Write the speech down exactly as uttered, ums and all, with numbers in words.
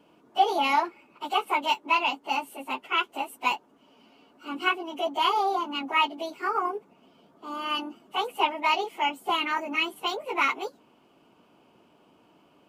video. I guess I'll get better at this as I practice, but I'm having a good day, and I'm glad to be home. And thanks, everybody, for saying all the nice things about me.